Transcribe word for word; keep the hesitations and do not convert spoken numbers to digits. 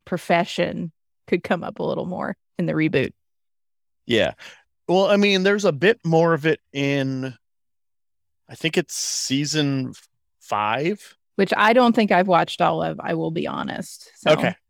profession could come up a little more in the reboot. Yeah. Well, I mean, there's a bit more of it in, I think it's season five. Which I don't think I've watched all of, I will be honest. So. Okay.